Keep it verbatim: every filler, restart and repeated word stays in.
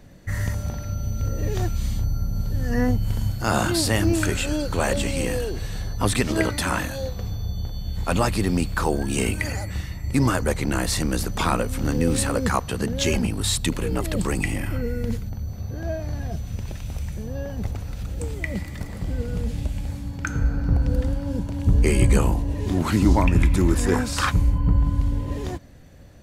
Ah, Sam Fisher. Glad you're here. I was getting a little tired. I'd like you to meet Cole Yeager. You might recognize him as the pilot from the news helicopter that Jamie was stupid enough to bring here. Here you go. What do you want me to do with this?